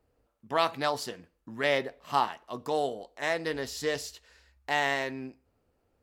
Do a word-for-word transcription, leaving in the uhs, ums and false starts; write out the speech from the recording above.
Brock Nelson, red hot. A goal and an assist. And